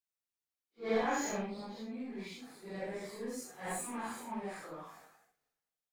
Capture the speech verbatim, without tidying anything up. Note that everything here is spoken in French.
Les R H a entendu le chiffre de la batteuse à Saint-Martin-en-Vercors.